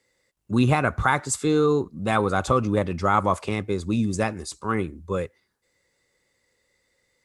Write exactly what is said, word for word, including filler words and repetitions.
we had a practice field that was, I told you we had to drive off campus. We used that in the spring, but